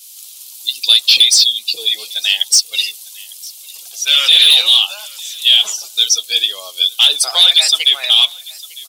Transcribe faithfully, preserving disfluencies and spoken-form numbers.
he could like chase you and kill you with an axe, but he, he did it a lot. Yes, there's a video of it. I, it's probably right, just somebody a cop.